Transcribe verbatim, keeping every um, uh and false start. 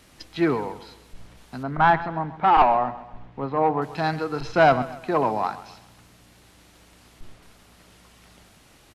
joules, and the maximum power was over ten to the seventh kilowatts.